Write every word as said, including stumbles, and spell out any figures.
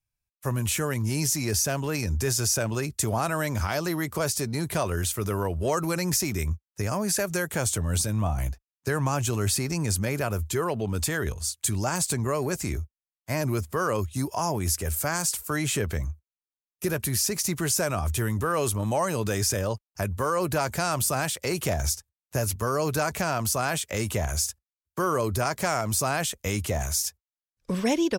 From ensuring easy assembly and disassembly to honoring highly requested new colors for their award-winning seating, they always have their customers in mind. Their modular seating is made out of durable materials to last and grow with you. And with Burrow, you always get fast, free shipping. Get up to sixty percent off during Burrow's Memorial Day sale at burrow.com slash ACAST. That's burrow.com slash ACAST. burrow.com slash ACAST. Ready to